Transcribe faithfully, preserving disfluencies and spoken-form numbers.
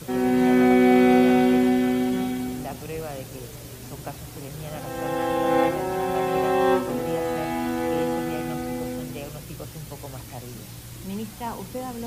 La prueba de que son casos que venían arrastrando de alguna manera podría ser que esos diagnósticos son diagnósticos un poco más tardíos. Ministra, usted habló